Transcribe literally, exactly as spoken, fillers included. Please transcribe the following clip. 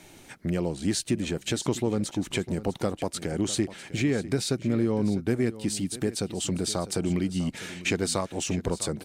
Mělo zjistit, že v Československu, včetně Podkarpatské Rusy, žije deset milionů devět tisíc pět set osmdesát sedm lidí, šedesát osm procent